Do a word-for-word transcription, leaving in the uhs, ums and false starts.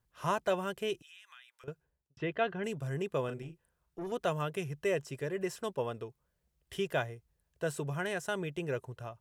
हा तव्हां खे ईएमआई बि जेका घणी भरणी पवंदी उहो तव्हां खे हिते अची करे ॾिसणो पवंदो। ठीक आहे त सुभाणे असां मीटिंग रखूं था।